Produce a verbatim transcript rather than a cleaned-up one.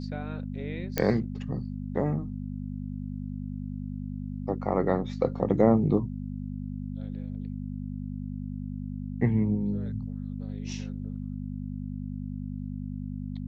Esa es... Entro acá. Está cargando, está cargando. Dale, dale. Mm. A ver cómo nos va adivinando.